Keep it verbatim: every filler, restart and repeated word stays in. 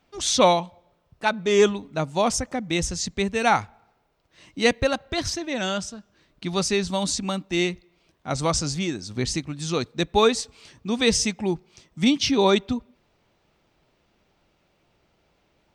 um só cabelo da vossa cabeça se perderá. E é pela perseverança que vocês vão se manter as vossas vidas. O versículo dezoito. Depois, no versículo vinte e oito,